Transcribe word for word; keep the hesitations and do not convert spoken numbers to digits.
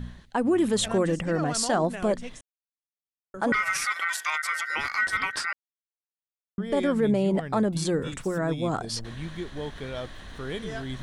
I would have escorted her myself, but... better remain unobserved where I was. When you get woken up for any reason,